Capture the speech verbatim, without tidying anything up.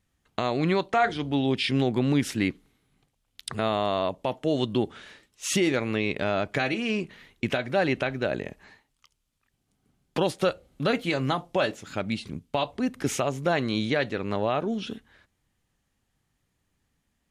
У него также было очень много мыслей по поводу Северной Кореи и так далее, и так далее. Просто давайте я на пальцах объясню. Попытка создания ядерного оружия